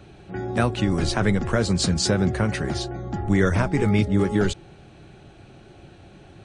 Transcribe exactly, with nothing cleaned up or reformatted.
L Q is having a presence in seven countries. We are happy to meet you at yours.